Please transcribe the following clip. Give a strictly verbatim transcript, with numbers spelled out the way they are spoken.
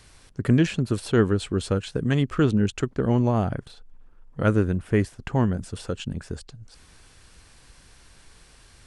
The conditions of service were such that many prisoners took their own lives, rather than face the torments of such an existence.